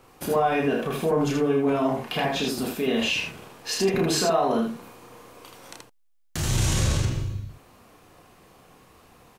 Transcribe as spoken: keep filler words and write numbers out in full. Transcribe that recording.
fly that performs really well catches the fish. Stick 'em solid.